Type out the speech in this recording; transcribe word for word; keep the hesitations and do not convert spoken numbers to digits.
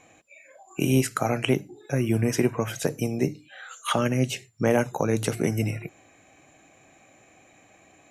He is currently a university professor in the Carnegie Mellon College of Engineering.